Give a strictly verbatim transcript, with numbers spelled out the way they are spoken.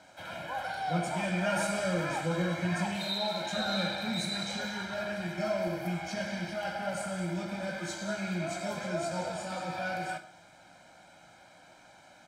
Once again, wrestlers, we're going to continue to roll the tournament. Please make sure you're ready to go. We'll be checking track wrestling, looking at the screens. Coaches, help us out with that as well.